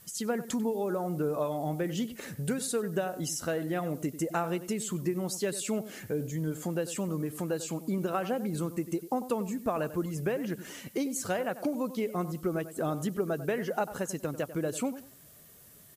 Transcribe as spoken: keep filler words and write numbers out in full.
Festival Tomorrowland en Belgique. Deux soldats israéliens ont été arrêtés sous dénonciation d'une fondation nommée Fondation Indrajab. Ils ont été entendus par la police belge et Israël a convoqué un diplomate, un diplomate belge après cette interpellation.